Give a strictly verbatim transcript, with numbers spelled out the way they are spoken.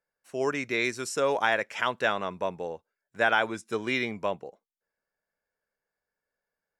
forty days or so, I had a countdown on Bumble that I was deleting Bumble.